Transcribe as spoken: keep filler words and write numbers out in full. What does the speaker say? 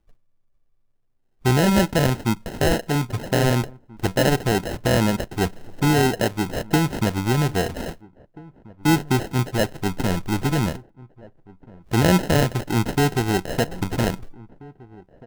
هناك انتفاء انتفان تبارك دفانت وسيل الأرض تنسمر ينبات يوسف انتلاك سلطان بلدنا هناك انتفاء انتفاء